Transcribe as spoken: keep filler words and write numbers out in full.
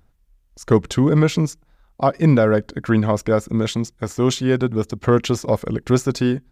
Scope two emissions are indirect greenhouse gas emissions associated with the purchase of electricity